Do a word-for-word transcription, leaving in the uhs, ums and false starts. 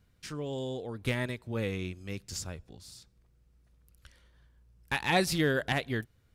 natural, organic way make disciples. As you're at your